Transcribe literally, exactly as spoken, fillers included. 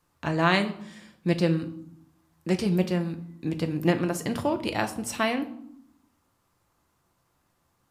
allein mit dem, wirklich mit dem, mit dem, nennt man das Intro, die ersten Zeilen?